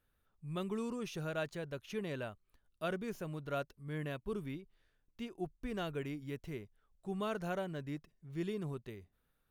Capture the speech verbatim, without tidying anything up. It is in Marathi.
मंगळुरू शहराच्या दक्षिणेला अरबी समुद्रात मिळण्यापूर्वी ती उप्पिनागडी येथे कुमारधारा नदीत विलीन होते.